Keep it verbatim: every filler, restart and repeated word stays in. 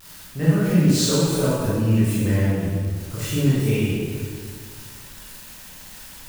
Never can we so felt the need of humanity, of human aid.